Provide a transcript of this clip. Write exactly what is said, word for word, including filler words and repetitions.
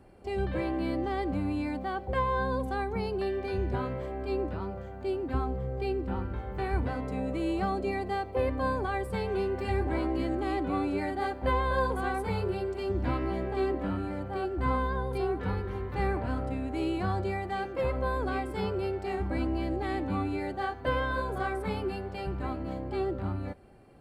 To bring in the new year, the bells are ringing, ding dong, ding dong, ding dong, ding dong. Farewell to the old year, the people are singing. To bring in the new year, the bells are ringing, ding dong, ding dong, ding dong, ding dong. Farewell to the old year, the people are singing. To bring in the new year, the bells are ringing, ding dong, ding dong.